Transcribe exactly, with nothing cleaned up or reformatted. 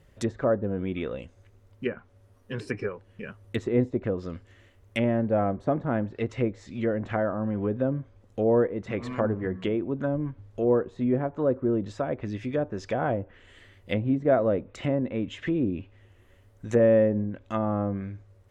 discard them immediately. Yeah, insta-kill, yeah. It's insta-kills them. And um, sometimes it takes your entire army with them, or it takes mm. part of your gate with them, or so you have to like really decide, because if you got this guy and he's got like ten H P, then um,